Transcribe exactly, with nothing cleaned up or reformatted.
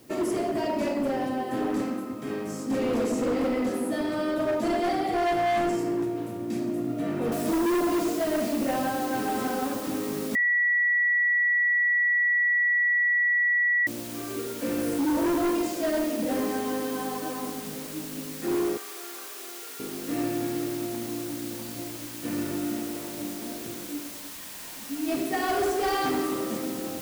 Niech cały świat